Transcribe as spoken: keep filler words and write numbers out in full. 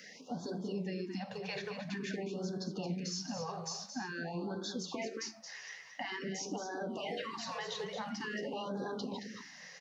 I think the, the, the application of training into games a lot, uh, which is great. And uh, then you also mentioned the anti, uh, anti